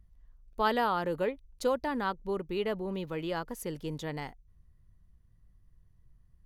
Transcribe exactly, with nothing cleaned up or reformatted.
பல ஆறுகள் சோட்டா நாக்பூர் பீடபூமி வழியாக செல்கின்றன.